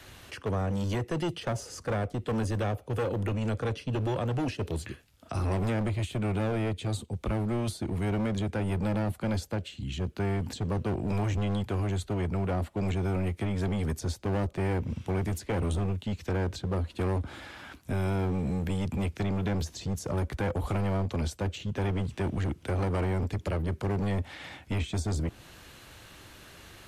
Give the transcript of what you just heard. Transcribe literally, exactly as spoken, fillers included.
očkování. Je tedy čas zkrátit to mezidávkové období na kratší dobu, anebo už je pozdě? A hlavně, abych ještě dodal, je čas opravdu si uvědomit, že ta jedna dávka nestačí, že to je třeba to umožnění toho, že s tou jednou dávkou můžete do některých zemí vycestovat, je politické rozhodnutí, které třeba chtělo e, vyjít některým lidem vstříc, ale k té ochraně vám to nestačí. Tady vidíte už téhle varianty pravděpodobně ještě se zvyšují.